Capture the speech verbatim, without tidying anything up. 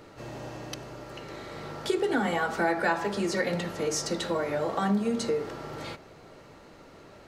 Keep an eye out for our graphic user interface tutorial on YouTube.